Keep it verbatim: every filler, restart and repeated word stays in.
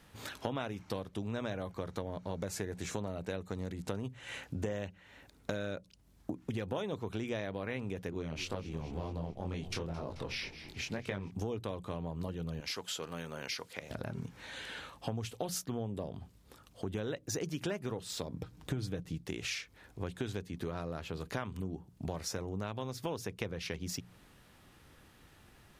Ha már itt tartunk, nem erre akartam a beszélgetés vonalát elkanyarítani, de ugye a Bajnokok Ligájában rengeteg olyan stadion van, amely csodálatos. És nekem volt alkalmam nagyon-nagyon sokszor, nagyon-nagyon sok helyen lenni. Ha most azt mondom, hogy az egyik legrosszabb közvetítés, vagy közvetítő állás az a Camp Nou Barcelonában, az valószínűleg kevesen hiszik.